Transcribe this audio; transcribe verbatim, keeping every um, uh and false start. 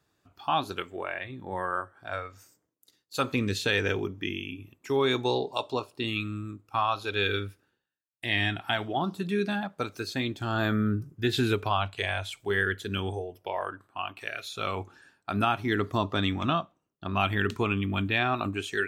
positive way, or have something to say that would be enjoyable, uplifting, positive. And I want to do that, but at the same time, this is a podcast where it's a no-holds-barred podcast. So I'm not here to pump anyone up. I'm not here to put anyone down. I'm just here to